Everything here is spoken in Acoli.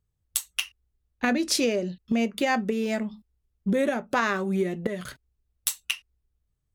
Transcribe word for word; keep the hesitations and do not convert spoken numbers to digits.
abicel med ki abiro bedo apar wiye adek.